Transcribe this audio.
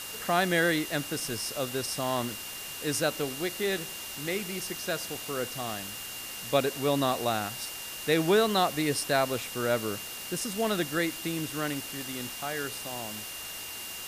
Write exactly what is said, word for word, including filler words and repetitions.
primary emphasis of this psalm is that the wicked may be successful for a time, but it will not last. They will not be established forever. This is one of the great themes running through the entire psalm.